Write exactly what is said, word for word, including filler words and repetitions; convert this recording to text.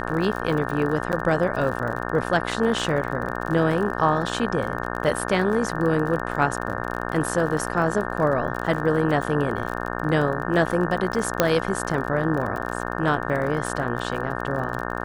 brief interview with her brother over, Reflection assured her, knowing all she did, that Stanley's wooing would prosper, and so this cause of quarrel had really nothing in it. No, nothing but a display of his temper and morals, not very astonishing after all.